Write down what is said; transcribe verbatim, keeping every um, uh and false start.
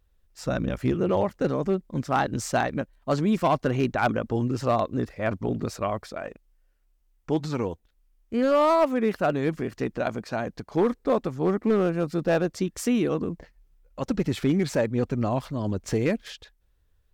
Das sagen wir an vielen Orten, oder? Und zweitens sagt man, also mein Vater hätte auch der Bundesrat nicht Herr Bundesrat gesagt. Bundesrat? Ja, vielleicht auch nicht. Vielleicht hätte er einfach gesagt, der Kurt oder der Vogler, das war ja zu dieser Zeit gewesen, oder? Oder bei den Schwingern sagt man ja den Nachnamen zuerst.